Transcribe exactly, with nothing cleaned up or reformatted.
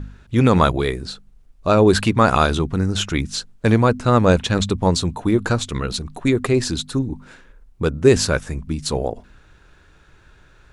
You know my ways. I always keep my eyes open in the streets, and in my time I have chanced upon some queer customers and queer cases too. But this, I think, beats all.